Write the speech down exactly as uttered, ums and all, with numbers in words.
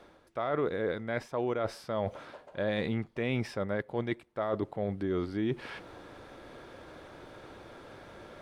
estar é, nessa oração é, intensa, né, conectado com Deus. E